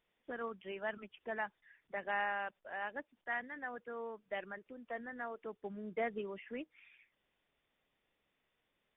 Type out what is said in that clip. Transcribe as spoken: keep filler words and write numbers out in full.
سره ډرایور مې چې کله دغه هغه ته ننوتو درملتون ته ننوتو په موږ ډزې وشوې